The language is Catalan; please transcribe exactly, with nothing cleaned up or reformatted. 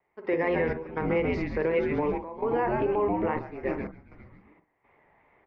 No té gaires ornaments, però és molt còmoda i molt plàcida.